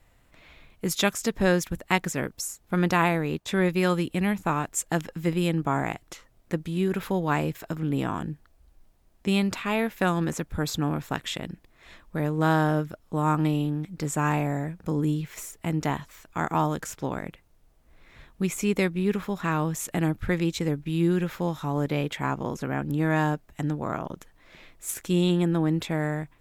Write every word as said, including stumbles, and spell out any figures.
is juxtaposed with excerpts from a diary to reveal the inner thoughts of Vivian Barrett, the beautiful wife of Leon. The entire film is a personal reflection, where love, longing, desire, beliefs, and death are all explored. We see their beautiful house and are privy to their beautiful holiday travels around Europe and the world, skiing in the winter,